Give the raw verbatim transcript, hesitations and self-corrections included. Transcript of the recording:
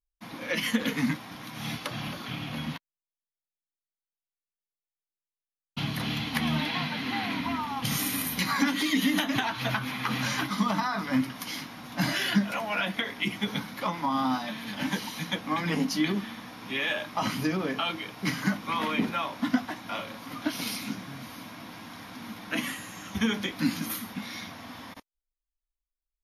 What happened? I don't want to hurt you. Come on. You want me to hit you? Yeah. I'll do it. Okay. Oh, wait, no. Okay.